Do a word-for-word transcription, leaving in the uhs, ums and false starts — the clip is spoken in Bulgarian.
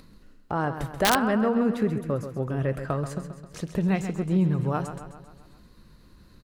А, да, мен много ме очуди това слоган Red House след тринайсет години на власт.